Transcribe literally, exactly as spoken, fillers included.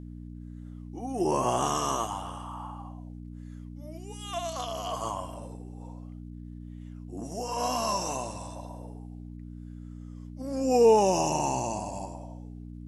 Wow! Wow! Whoa! Whoa!